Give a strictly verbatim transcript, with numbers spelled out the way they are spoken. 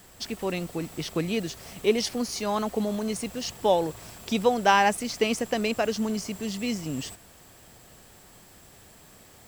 que forem escolhidos, eles funcionam como municípios polo, que vão dar assistência também para os municípios vizinhos.